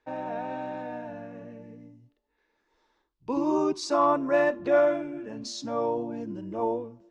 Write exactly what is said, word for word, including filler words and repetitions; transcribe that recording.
Boots on red dirt and snow in the north,